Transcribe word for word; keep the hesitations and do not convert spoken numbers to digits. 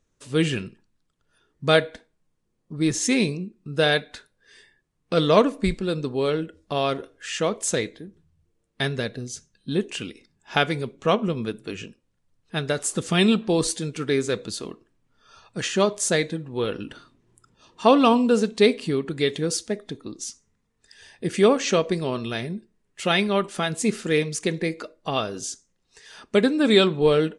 vision. But we're seeing that a lot of people in the world are short-sighted, and that is literally having a problem with vision. And that's the final post in today's episode. A short-sighted world. How long does it take you to get your spectacles? If you're shopping online, trying out fancy frames can take hours. But in the real world,